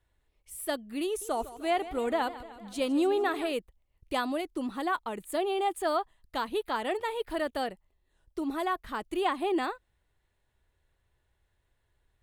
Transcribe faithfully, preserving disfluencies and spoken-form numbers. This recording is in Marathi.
सगळी सॉफ्टवेअर प्रोडक्ट जेन्युइन आहेत, त्यामुळे तुम्हाला अडचण येण्याचं काही कारण नाही खरंतर. तुम्हाला खात्री आहे ना?